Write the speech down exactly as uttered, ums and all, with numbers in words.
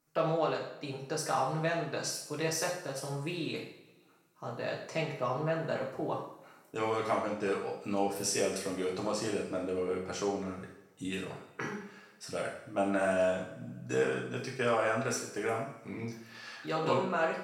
målet inte ska användas på det sättet som vi hade tänkt att använda det på. Det var kanske inte något officiellt från Göteborgsgillet, men det var ju personer i då. Sådär. Men eh, det, det tycker jag ändras lite grann. Mm. Ja, de märker